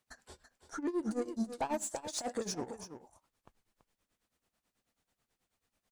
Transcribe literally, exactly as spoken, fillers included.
Plus de y passe chaque jour.